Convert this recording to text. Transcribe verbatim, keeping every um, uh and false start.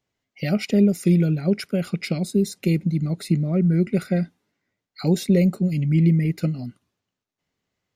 Hersteller vieler Lautsprecher-Chassis geben die maximal mögliche Auslenkung in Millimetern an.